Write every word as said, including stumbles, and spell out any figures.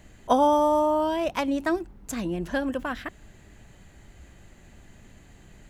โอ๊ย อันนี้ต้องจ่ายเงินเพิ่มหรือเปล่าคะ